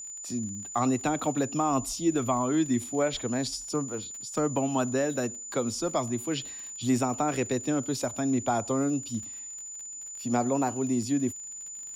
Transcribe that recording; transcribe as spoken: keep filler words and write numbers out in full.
en étant complètement entier devant eux, des fois, je suis comme, c'est un, c'est un bon modèle d'être comme ça, parce que des fois, je, je les entends répéter un peu certains de mes patterns, puis, puis ma blonde, elle roule des yeux. Des...